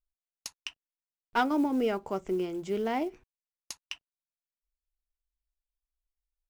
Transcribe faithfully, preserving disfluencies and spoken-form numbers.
Ang'o momiyo koth ng'eny Julai?